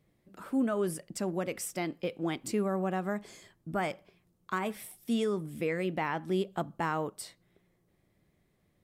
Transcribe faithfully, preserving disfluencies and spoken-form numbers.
Who knows to what extent it went to or whatever, but I feel very badly about